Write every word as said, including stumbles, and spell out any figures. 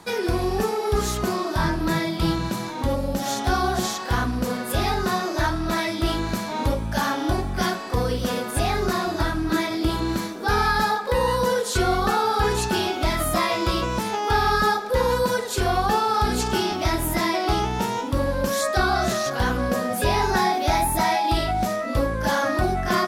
Ножку ломали, ну что ж, кому дело ломали? Ну кому какое дело ломали? В пучочки вязали, в пучочки вязали. Ну что ж, кому дело вязали? Ну кому как